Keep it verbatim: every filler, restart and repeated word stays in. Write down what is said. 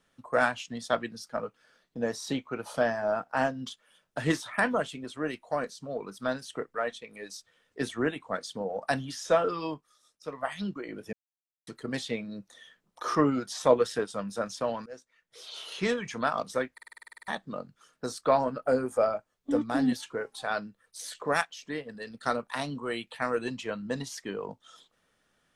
crash, and he's having this kind of, you know, secret affair. And his handwriting is really quite small. His manuscript writing is is really quite small, and he's so sort of angry with him for committing crude solecisms and so on. There's huge amounts, like Cadman has gone over the mm-hmm. manuscript and scratched in in kind of angry Carolingian minuscule